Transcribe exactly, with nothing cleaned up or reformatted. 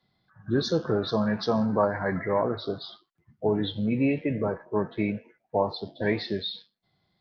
This occurs on its own by hydrolysis, or is mediated by protein phosphatases.